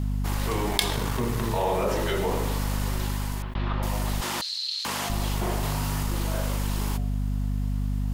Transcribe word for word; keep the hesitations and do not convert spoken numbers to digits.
Oh, that's a good one.